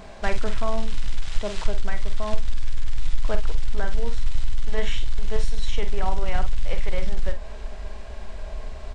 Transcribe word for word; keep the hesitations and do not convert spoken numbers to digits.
microphone, double click microphone, click levels. This sh this is, should be all the way up. If it isn't, then